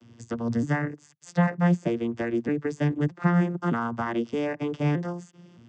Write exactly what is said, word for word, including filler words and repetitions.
Comestible desserts. Start by saving thirty-three percent with Prime on all body care and candles.